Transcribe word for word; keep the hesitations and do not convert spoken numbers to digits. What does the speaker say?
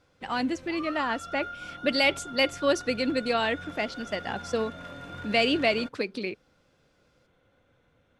On this particular aspect, but let's let's first begin with your professional setup. So very, very quickly,